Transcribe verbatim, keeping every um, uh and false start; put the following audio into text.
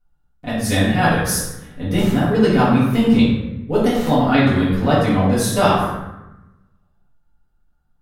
And Zen habits. And Dave, that really got me thinking, what the hell am I doing collecting all this stuff?